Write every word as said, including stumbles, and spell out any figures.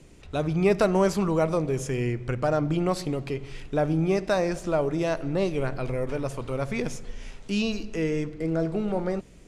La viñeta no es un lugar donde se preparan vinos, sino que la viñeta es la orilla negra alrededor de las fotografías. Y eh, en algún momento